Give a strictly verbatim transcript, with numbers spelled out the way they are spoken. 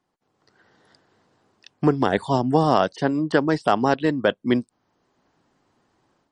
มันหมายความว่าฉันจะไม่สามารถเล่นแบดมิน